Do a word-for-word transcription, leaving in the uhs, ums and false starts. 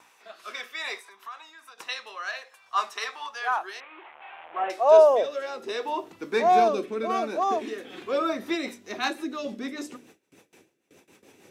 Okay, Phoenix, in front of you is a table, right? On table, there's yeah. rings. Like, oh. just feel around table. The big oh, dildo, put it oh, on it. Oh. Yeah. Wait, wait, Phoenix, it has to go biggest.